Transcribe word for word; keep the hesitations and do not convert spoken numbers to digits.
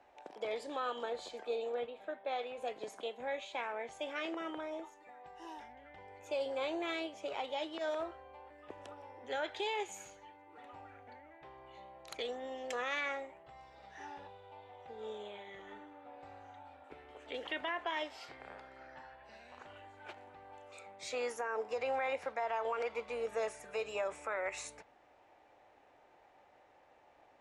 There's Mama. She's getting ready for beddies. I just gave her a shower. Say hi, Mamas. Say night-night. Say ayayo. Blow a kiss. Say mwah. Yeah. Drink your bye-bye. She's um, getting ready for bed. I wanted to do this video first.